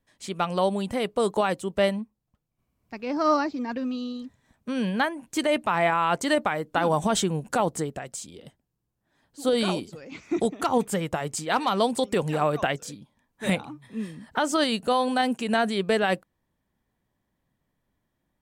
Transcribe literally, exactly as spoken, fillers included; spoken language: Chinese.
是网络媒体报歌的主编。大家好，我是纳鲁咪。嗯，咱即礼拜啊，即礼拜台湾发生有够侪代志的，所以有够侪代志，啊嘛拢足重要的代志。嘿，嗯，啊，所以讲咱今仔日要来。